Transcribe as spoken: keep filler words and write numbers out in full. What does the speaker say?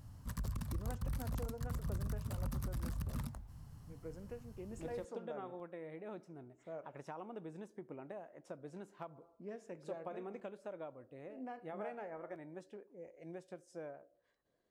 ఇన్వెస్టర్కి నచ్చే విధంగా అసలు ప్రెజెంటేషన్ ఎలా ప్రిపేర్ చేసుకోవాలి? మీ ప్రెజెంటేషన్కి ఎన్ని స్లైడ్స్ చెప్తుంటే నాకు ఒకటి ఐడియా వచ్చిందండి. అక్కడ చాలా మంది బిజినెస్ పీపుల్, అంటే it's a business hub. Yes exactly. పది మంది కలుస్తారు కాబట్టి ఎవరైనా ఎవరికైనా ఇన్వెస్ట్ ఇన్వెస్టర్స్